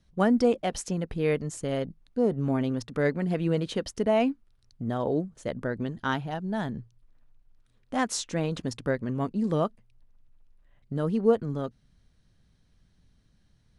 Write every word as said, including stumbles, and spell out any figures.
One day Epstein appeared and said, "Good morning, Mister Bergman. Have you any chips today?" "No," said Bergman, "I have none." "That's strange, Mister Bergman. Won't you look?" No, he wouldn't look.